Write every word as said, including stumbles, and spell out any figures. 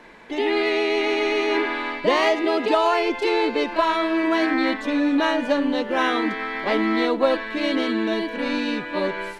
Dream. There's no joy to be found when you're two miles on the ground, when you're working in the three-foot